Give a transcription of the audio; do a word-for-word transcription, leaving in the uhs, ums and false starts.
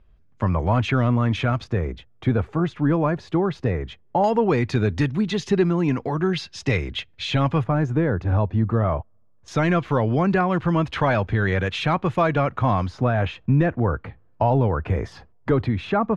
From the launch your online shop stage, to the first real-life store stage, all the way to the did we just hit a million orders stage, Shopify's there to help you grow. Sign up for a one dollar per month trial period at shopify.com slash network, all lowercase. Go to shopify